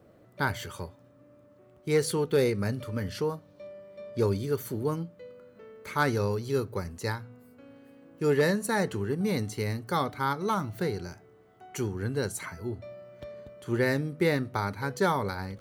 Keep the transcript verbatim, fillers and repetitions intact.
那时候，耶稣对门徒们说，有一个富翁，他有一个管家，有人在主人面前告他浪费了主人的财物，主人便把他叫来，